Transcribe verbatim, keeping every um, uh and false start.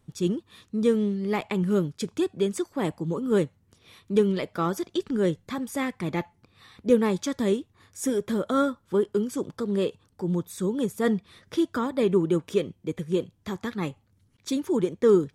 chính nhưng lại ảnh hưởng trực tiếp đến sức khỏe của mỗi người. Nhưng lại có rất ít người tham gia cài đặt. Điều này cho thấy sự thờ ơ với ứng dụng công nghệ của một số người dân khi có đầy đủ điều kiện để thực hiện thao tác này. Chính phủ điện tử